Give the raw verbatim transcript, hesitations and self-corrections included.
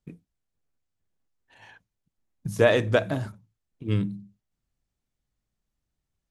زائد بقى. مم.